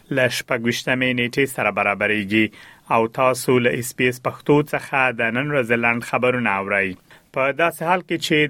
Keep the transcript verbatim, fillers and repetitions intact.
ل شپږویشتمې نیټې سره برابرېږي او تاسو له اس پی اس پښتو څخه د نن ورځې لاند خبرونه اورئ. په داسې حال کې چې